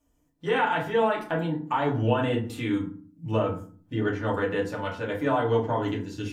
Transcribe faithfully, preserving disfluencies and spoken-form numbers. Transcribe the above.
Yeah, I feel like, I mean, I wanted to love the original Red Dead so much that I feel I will probably give this a